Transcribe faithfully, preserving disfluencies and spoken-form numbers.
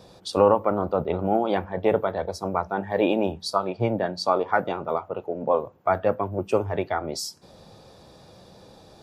seluruh penuntut ilmu yang hadir pada kesempatan hari ini, sholihin dan sholihat yang telah berkumpul pada penghujung hari Kamis.